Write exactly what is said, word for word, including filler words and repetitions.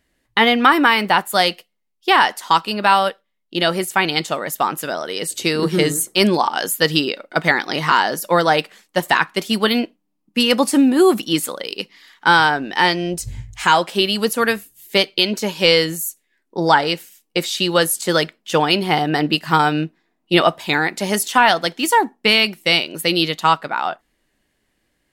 And in my mind, that's like, yeah, talking about, you know, his financial responsibilities to mm-hmm. his in-laws that he apparently has, or like the fact that he wouldn't be able to move easily, um, and how Katie would sort of fit into his life if she was to like join him and become, you know, a parent to his child. Like, these are big things they need to talk about.